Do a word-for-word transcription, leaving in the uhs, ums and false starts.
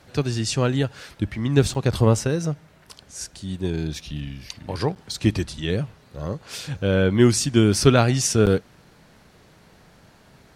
Des éditions à lire depuis mille neuf cent quatre-vingt-seize, ce qui, euh, ce qui, Bonjour. Ce qui était hier, hein. euh, mais aussi de Solaris. Euh,